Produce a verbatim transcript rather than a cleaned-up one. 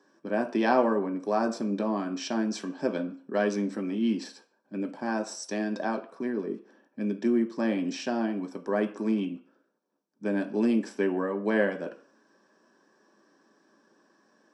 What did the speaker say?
But at the hour when gladsome dawn shines from heaven, rising from the east, and the paths stand out clearly, and the dewy plains shine with a bright gleam, then at length they were aware that